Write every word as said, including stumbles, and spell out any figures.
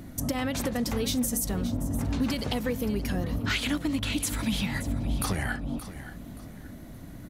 Damaged the ventilation system. We did everything we could. I can open the gates from here. Clear. Clear.